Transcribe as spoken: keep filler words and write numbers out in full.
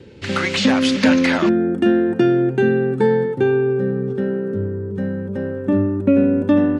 greek shops dot com.